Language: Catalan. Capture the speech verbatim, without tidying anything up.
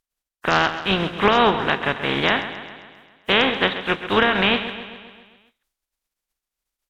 que inclou la capella, és d'estructura més